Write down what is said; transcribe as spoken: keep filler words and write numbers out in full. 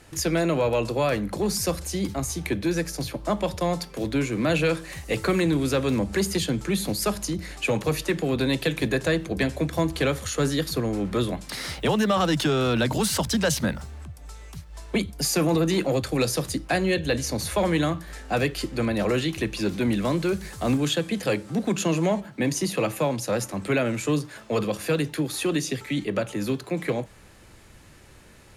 Cette semaine, on va avoir le droit à une grosse sortie ainsi que deux extensions importantes pour deux jeux majeurs. Et comme les nouveaux abonnements PlayStation Plus sont sortis, je vais en profiter pour vous donner quelques détails pour bien comprendre quelle offre choisir selon vos besoins. Et on démarre avec euh, la grosse sortie de la semaine. Oui, ce vendredi, on retrouve la sortie annuelle de la licence Formule un avec, de manière logique, l'épisode deux mille vingt-deux, un nouveau chapitre avec beaucoup de changements, même si sur la forme ça reste un peu la même chose. On va devoir faire des tours sur des circuits et battre les autres concurrents.